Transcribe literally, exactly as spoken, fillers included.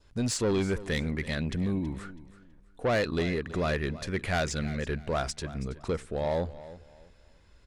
Then slowly the thing began to move. Quietly it glided to the chasm it had blasted in the cliff wall.